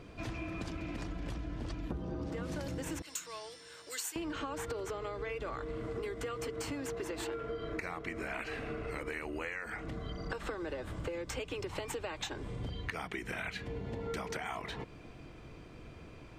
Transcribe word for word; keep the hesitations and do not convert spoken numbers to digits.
Delta, this is Control. We're seeing hostiles on our radar, near Delta two's position. Copy that. Are they aware? Affirmative. They're taking defensive action. Copy that. Delta out.